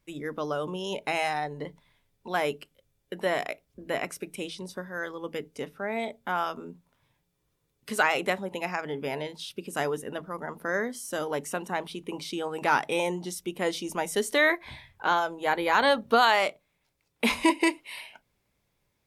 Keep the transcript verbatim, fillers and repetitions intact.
the year below me, and like the the expectations for her are a little bit different. Um, because I definitely think I have an advantage because I was in the program first. So like sometimes she thinks she only got in just because she's my sister, um, yada yada. But